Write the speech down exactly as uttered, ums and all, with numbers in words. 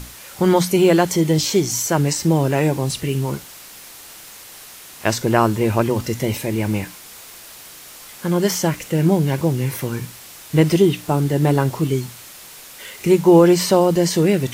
Hon måste hela tiden kisa med smala ögonspringor. Jag skulle aldrig ha låtit dig följa med. Han hade sagt det många gånger förr, med drypande melankoli. Grigori sa det så övertygande